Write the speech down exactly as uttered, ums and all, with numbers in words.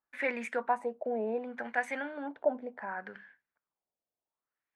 feliz que eu passei com ele, então tá sendo muito complicado.